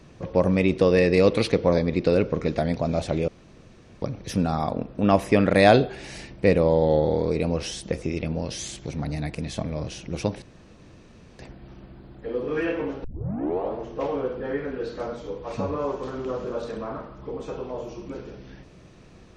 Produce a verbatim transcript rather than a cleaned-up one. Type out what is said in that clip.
por mérito de, de otros que por demérito de él, porque él también cuando ha salido, bueno, es una, una opción real, pero iremos, decidiremos pues mañana quiénes son los, los once. El otro día comentaba, Gustavo le decía bien el descanso. ¿Has hablado con él durante la semana? ¿Cómo se ha tomado su suplencia?